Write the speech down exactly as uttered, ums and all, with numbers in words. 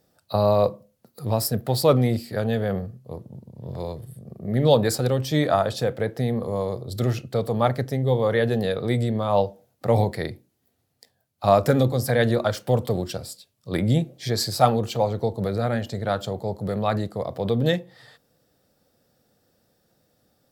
A vlastne posledných, ja neviem, v minulom desaťročí a ešte aj predtým združ, toto marketingové riadenie ligy mal Prohokej. A ten dokonca riadil aj športovú časť ligy, čiže si sám určoval, že koľko bude zahraničných hráčov, koľko bude mladíkov a podobne.